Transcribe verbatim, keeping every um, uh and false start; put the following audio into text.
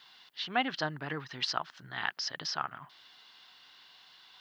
She might have done better with herself than that, said Asano.